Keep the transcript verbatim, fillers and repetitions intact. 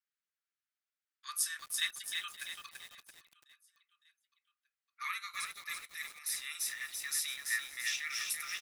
Pode ser, pode ser, pode ser. A única coisa que eu tenho que ter consciência é que, assim, é mexer justamente